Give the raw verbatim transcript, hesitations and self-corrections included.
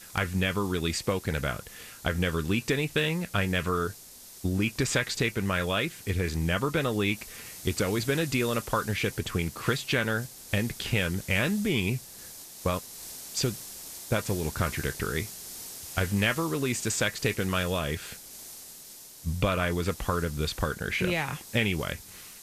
I've never really spoken about. I've never leaked anything. I never leaked a sex tape in my life. It has never been a leak. It's always been a deal and a partnership between Kris Jenner and Kim and me. Well, so that's a little contradictory. I've never released a sex tape in my life, but I was a part of this partnership. Yeah. Anyway,